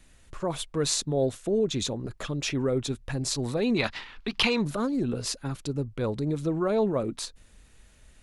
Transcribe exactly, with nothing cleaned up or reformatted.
Prosperous small forges on the country roads of Pennsylvania became valueless after the building of the railroads.